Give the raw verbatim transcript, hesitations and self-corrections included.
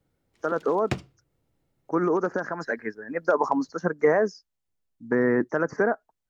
ثلاث اوض، كل اوضه فيها خمس اجهزه، يعني نبدا ب خمستاشر جهاز بثلاث فرق.